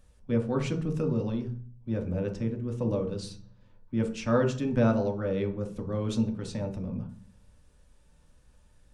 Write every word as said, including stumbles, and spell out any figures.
We have worshipped with the lily, we have meditated with the lotus, we have charged in battle array with the rose and the chrysanthemum.